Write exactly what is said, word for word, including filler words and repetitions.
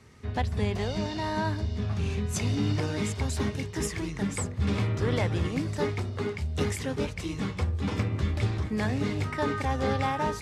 Barcelona, siendo esposa de tus ruidos, tu laberinto extrovertido. No he encontrado la razón.